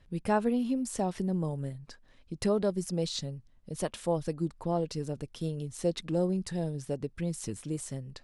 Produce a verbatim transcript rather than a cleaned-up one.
Recovering himself in a moment, he told of his mission and set forth the good qualities of the king in such glowing terms that the princess listened.